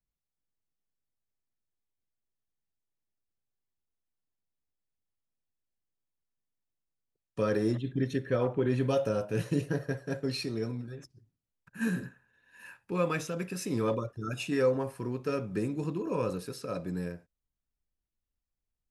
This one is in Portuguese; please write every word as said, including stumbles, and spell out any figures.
Parei de criticar o purê de batata. O chileno me venceu. Pô, mas sabe que assim, o abacate é uma fruta bem gordurosa, você sabe, né?